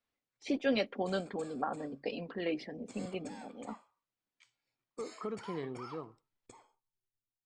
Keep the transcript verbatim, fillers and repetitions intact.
시중에 돈은 돈이 많으니까 인플레이션이 생기는 거네요. 그, 그렇게 되는 거죠.